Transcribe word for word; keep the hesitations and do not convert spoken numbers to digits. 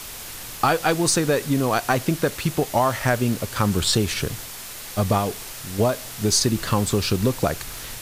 I, I will say that, you know, I, I think that people are having a conversation about what the city council should look like.